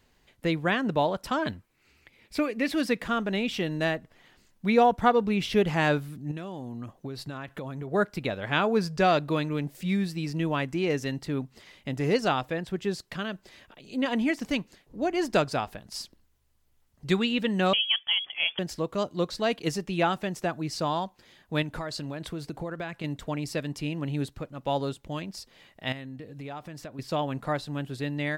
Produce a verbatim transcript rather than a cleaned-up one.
They ran the ball a ton. So this was a combination that we all probably should have known was not going to work together. How was Doug going to infuse these new ideas into into his offense, which is kind of, you know, and here's the thing. What is Doug's offense? Do we even know what offense look, looks like? Is it the offense that we saw when Carson Wentz was the quarterback in twenty seventeen when he was putting up all those points, and the offense that we saw when Carson Wentz was in there